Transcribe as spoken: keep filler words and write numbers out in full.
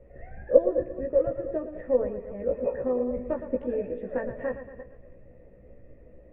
All the, we've got lots of dog toys here, lots of Kong Buster Cubes, which are fantastic.